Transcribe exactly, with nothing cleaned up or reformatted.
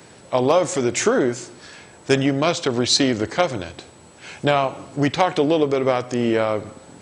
a love for the truth, then you must have received the covenant. Now, we talked a little bit about the uh,